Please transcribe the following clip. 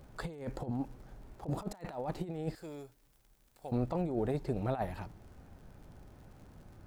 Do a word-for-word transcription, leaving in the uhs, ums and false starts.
โอเคผมผมเข้าใจแต่ว่าที่นี้คือผมต้องอยู่ได้ถึงเมื่อไหร่ครับ